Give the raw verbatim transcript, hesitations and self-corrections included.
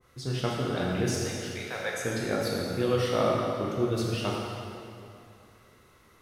Wissenschaftler und Anglistik, später wechselte er zu empirischer Kulturwissenschaft.